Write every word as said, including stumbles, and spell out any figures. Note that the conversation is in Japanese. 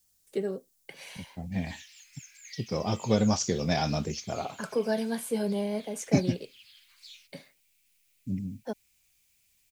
けど、ね、ちょっと憧れますけどね、あんなできたら。憧れますよね、確かに。うん